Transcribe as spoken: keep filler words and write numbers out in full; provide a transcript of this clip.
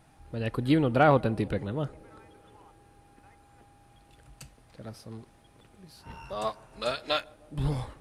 Ako divnú dráhu ten typek nemá? Teraz som... Oh, ne, ne.